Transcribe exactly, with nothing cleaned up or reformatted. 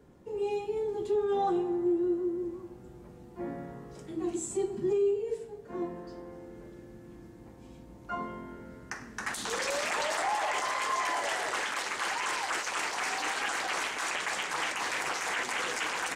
In the drawing room, and I simply forgot.